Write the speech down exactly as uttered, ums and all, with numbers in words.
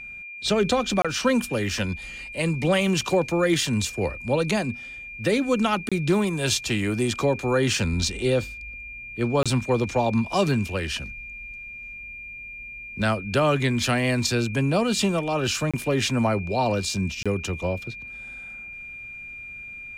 So he talks about shrinkflation and blames corporations for it. Well, again, they would not be doing this to you, these corporations, if it wasn't for the problem of inflation. Now, Doug in Cheyenne says, been noticing a lot of shrinkflation in my wallet since Joe took office.